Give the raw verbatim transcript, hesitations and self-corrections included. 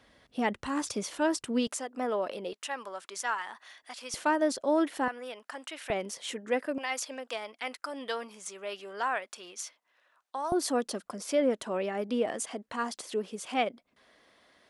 He had passed his first weeks at Mellor in a tremble of desire that his father's old family and country friends should recognize him again and condone his irregularities. All sorts of conciliatory ideas had passed through his head.